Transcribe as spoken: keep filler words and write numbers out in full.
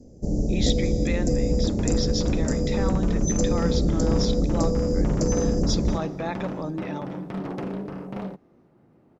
E Street bandmates, bassist Gary Talent and guitarist Niles Logren supplied backup on the album.